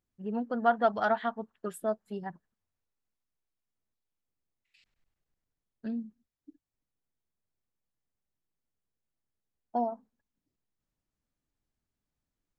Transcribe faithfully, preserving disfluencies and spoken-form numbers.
دي ممكن برضه ابقى اروح اخد كورسات فيها. مم. اه.